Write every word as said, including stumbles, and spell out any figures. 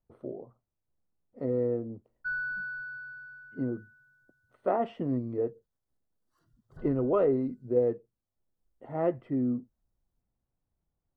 before. And, you know, fashioning it in a way that had to